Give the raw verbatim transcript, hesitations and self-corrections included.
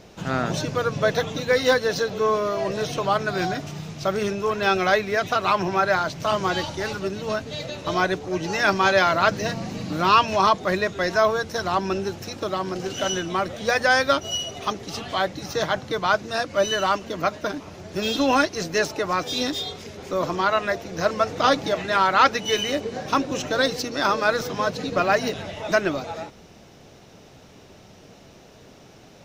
हाँ। उसी पर बैठक की गई है। जैसे जो उन्नीस सौ बानवे में सभी हिंदुओं ने अंगड़ाई लिया था, राम हमारे आस्था, हमारे केंद्र बिंदु है, हमारे पूजनीय, हमारे आराध्य है। राम वहाँ पहले पैदा हुए थे, राम मंदिर थी, तो राम मंदिर का निर्माण किया जाएगा। हम किसी पार्टी से हट के बाद में है, पहले राम के भक्त हैं, हिंदू हैं, इस देश के वासी हैं, तो हमारा नैतिक धर्म बनता है कि अपने आराध्य के लिए हम कुछ करें। इसी में हमारे समाज की भलाई है। धन्यवाद।